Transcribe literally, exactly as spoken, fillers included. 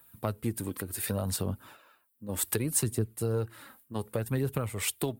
подпитывают как-то финансово. Но в тридцать это... Ну, вот поэтому я спрашиваю, что